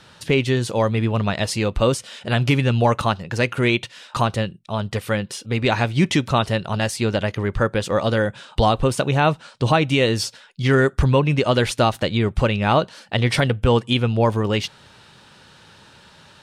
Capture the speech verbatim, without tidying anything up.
pages or maybe one of my S E O posts, and I'm giving them more content because I create content on different, maybe I have YouTube content on S E O that I can repurpose or other blog posts that we have. The whole idea is you're promoting the other stuff that you're putting out and you're trying to build even more of a relationship.